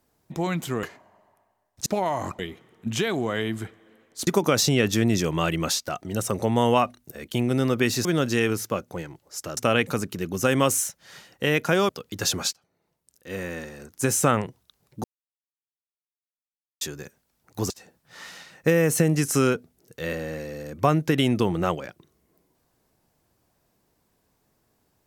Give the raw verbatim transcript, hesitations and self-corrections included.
Point three Party J-Wave。 時刻は深夜じゅうにじを回りました。皆さんこんばんは。キングヌーのベーシストの J-Wave スパーク、今夜もスタートスターライ和樹でございます。えー、火曜日といたしました。えー、絶賛中でございます。えー、先日、えー、バンテリンドーム名古屋